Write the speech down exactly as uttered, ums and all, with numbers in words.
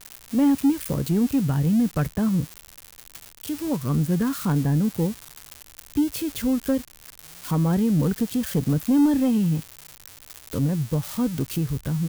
میں اپنے فوجیوں کے بارے میں پڑھتا ہوں کہ وہ غمزدہ خاندانوں کو پیچھے چھوڑ کر ہمارے ملک کی خدمت میں مر رہے ہیں تو میں بہت دکھی ہوتا ہوں۔